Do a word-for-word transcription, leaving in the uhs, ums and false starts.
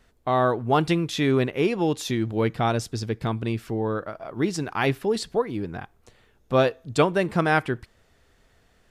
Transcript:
are wanting to and able to boycott a specific company for a reason, I fully support you in that. But don't then come after